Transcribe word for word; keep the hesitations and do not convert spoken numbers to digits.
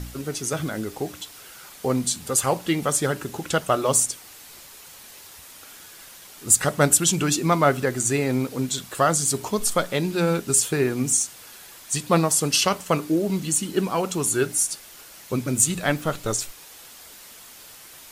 irgendwelche Sachen angeguckt. Und das Hauptding, was sie halt geguckt hat, war Lost. Das hat man zwischendurch immer mal wieder gesehen. Und quasi so kurz vor Ende des Films sieht man noch so einen Shot von oben, wie sie im Auto sitzt. Und man sieht einfach das